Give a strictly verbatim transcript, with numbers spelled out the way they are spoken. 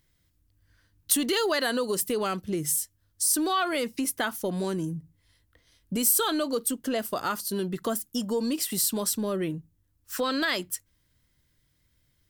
Today weather no go stay one place. Small rain fit start for morning. The sun no go too clear for afternoon because e go mix with small small rain. For night,